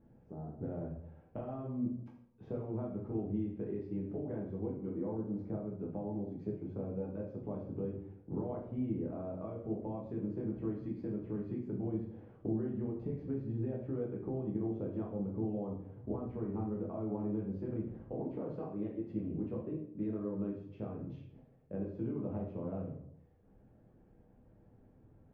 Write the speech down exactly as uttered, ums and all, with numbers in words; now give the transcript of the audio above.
Not bad. Um, so we'll have the call here for S E N. Four games a week. We've got the Origins covered, the finals, et cetera. So that, that's the place to be right here. Uh, oh four five seven, seven three six, seven three six. The boys will read your text messages out throughout the call. You can also jump on the call line one three hundred, oh one, eleven seventy. I want to throw something at you, Timmy, which I think the N R L needs to change, and it's to do with the H I A.